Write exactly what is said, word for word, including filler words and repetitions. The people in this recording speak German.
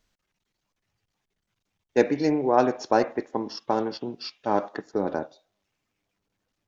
Der bilinguale Zweig wird vom spanischen Staat gefördert.